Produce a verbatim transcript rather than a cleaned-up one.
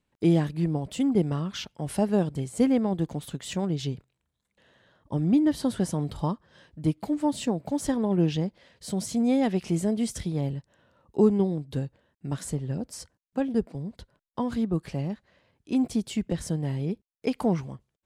et argumente une démarche en faveur des éléments de construction légers. En mille neuf cent soixante-trois, des conventions concernant le jet sont signées avec les industriels, au nom de Marcel Lotz, Paul de Ponte, Henri Beauclerc, Intitu Personae et conjoints.